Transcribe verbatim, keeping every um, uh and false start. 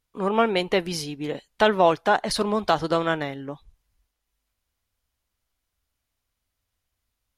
Normalmente è visibile, talvolta è sormontato da un anello.